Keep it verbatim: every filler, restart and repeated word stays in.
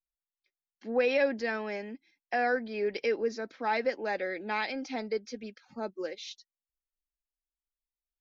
Boyadoin argued it was a private letter, not intended to be published.